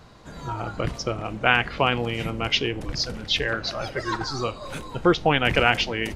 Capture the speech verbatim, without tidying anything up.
Uh, but uh, I'm back finally, and I'm actually able to sit in a chair, so I figured this is a, the first point I could actually